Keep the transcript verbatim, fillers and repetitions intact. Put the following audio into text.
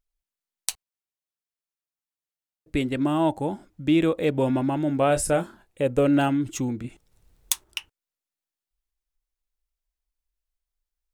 pinje maoko biro e boma ma Mombasa e dho nam chumbi